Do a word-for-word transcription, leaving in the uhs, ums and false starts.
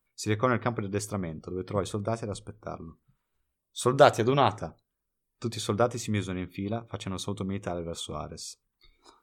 Si recò nel campo di addestramento, dove trovò i soldati ad aspettarlo. Soldati, adunata! Tutti i soldati si misero in fila, facendo il saluto militare verso Ares.